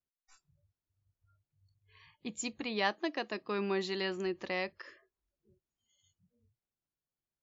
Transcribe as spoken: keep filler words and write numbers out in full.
Идти приятно-ка, такой мой железный трек.